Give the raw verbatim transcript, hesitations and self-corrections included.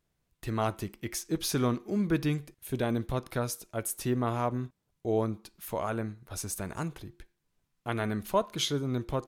Thematik X Y unbedingt für deinen Podcast als Thema haben und vor allem, was ist dein Antrieb? An einem fortgeschrittenen Podcast